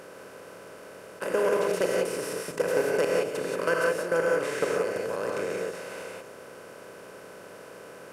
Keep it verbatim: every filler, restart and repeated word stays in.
I don't want to think this is a different thing, to be honest, I'm not really sure what the idea is.